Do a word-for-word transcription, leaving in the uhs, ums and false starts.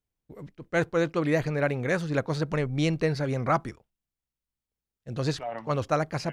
tú puedes perder tu habilidad de generar ingresos y la cosa se pone bien tensa bien rápido. Entonces, claro. cuando está la casa